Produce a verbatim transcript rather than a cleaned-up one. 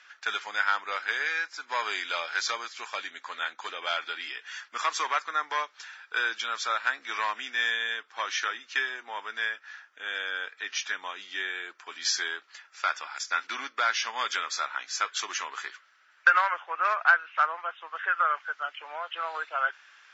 تلفن همراهت واویلا حسابت رو خالی میکنن، کلاهبرداریه. میخوام صحبت کنم با جناب سرهنگ رامین پاشایی که معاون اجتماعی پلیس فتا هستند. درود بر شما جناب سرهنگ، صبح شما بخیر. به نام خدا، عرض سلام و صبح بخیر دارم خدمت شما جناب آقای توکلی.